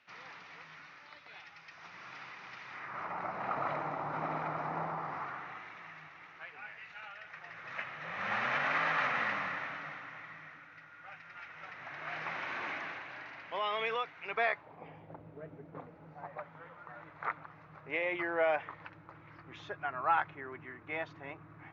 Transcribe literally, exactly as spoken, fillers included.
Hold on, let me look in the back. Yeah, you're uh, you're sitting on a rock here with your gas tank.